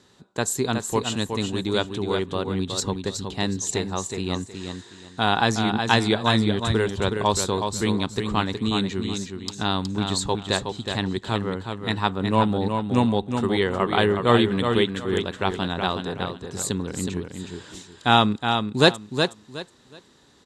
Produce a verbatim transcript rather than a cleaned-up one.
That's the unfortunate thing we do have to worry about, and we just hope that he can stay healthy. And uh, as you uh, as you outlined in your Twitter thread, also bringing up the chronic knee injuries, um, we just hope that he can recover and have a normal normal career, or, or even a great career like Rafael Nadal did with a similar injury. Um, um, let let let.